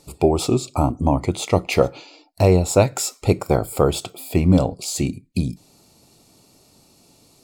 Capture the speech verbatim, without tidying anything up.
forces and market structure. A S X pick their first female C E O.